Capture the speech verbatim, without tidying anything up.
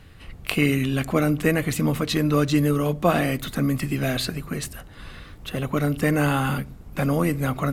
che la quarantena che stiamo facendo oggi in Europa è totalmente diversa di questa. Cioè la quarantena da noi è una quarantena